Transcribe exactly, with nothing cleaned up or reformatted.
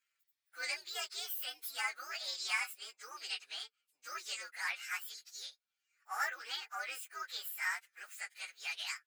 Colombia کے Santiago areas نے دو minute میں دو یلو کارڈ حاصل کیے اور انہیں اورزکو کے ساتھ رخصت کر دیا گیا۔